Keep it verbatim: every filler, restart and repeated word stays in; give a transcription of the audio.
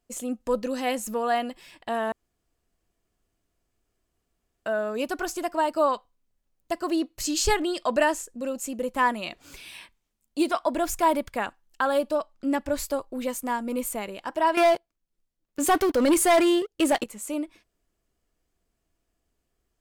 myslím, podruhé zvolen. Uh, uh, je to prostě taková jako takový příšerný obraz budoucí Británie. Je to obrovská debka, ale je to naprosto úžasná minisérie. A právě za touto minisérií i za It's a Sin